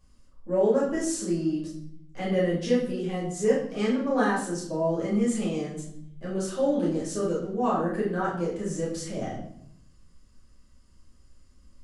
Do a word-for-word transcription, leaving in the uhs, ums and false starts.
rolled up his sleeves, and in a jiffy had Zip and the molasses ball in his hands and was holding it so that the water could not get to Zip's head.